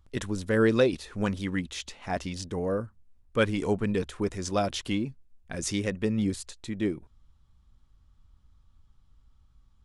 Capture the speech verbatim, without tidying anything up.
It was very late when he reached Hattie's door, but he opened it with his latchkey, as he had been used to do.